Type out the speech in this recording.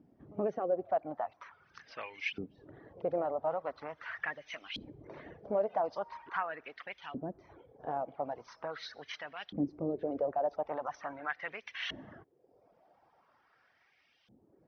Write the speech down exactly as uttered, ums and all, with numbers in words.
მოგესალმებით ბატონო დავით. საუბრობთ. დიდი მადლობა რომ გვეწვევთ გადაცემაში. მოდით დავიწყოთ მთავარი კითხვით ალბათ, რომელიც ბევრს უჩნდება თქვენს ბოლო დროინდელ გადაწყვეტილებასთან მიმართებით.